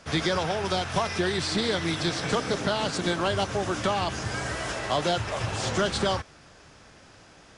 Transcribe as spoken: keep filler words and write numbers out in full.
To get a hold of that puck, there you see him. He just took the pass and then right up over top of that stretched out